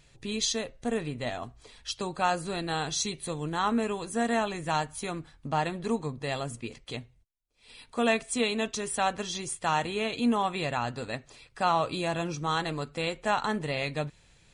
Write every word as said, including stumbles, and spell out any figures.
piše prvi deo, što ukazuje na Šicovu nameru za realizacijom barem drugog dela zbirke. Kolekcija inače sadrži starije i novije radove, kao i aranžmane moteta Andreje Gabriela.